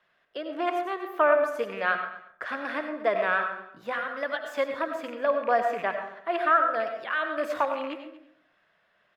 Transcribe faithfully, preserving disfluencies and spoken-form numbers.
Investment ꯐꯔꯝꯁꯤꯡꯅ ꯈꯪꯍꯟꯗꯅ ꯌꯥꯝꯂꯕ ꯁꯦꯟꯐꯝꯁꯤꯡ ꯂꯧꯕ ꯑꯁꯤꯗ ꯑꯩꯍꯥꯛꯅ ꯌꯥꯝꯅ ꯁꯥꯎꯅꯤꯡꯏ ꯫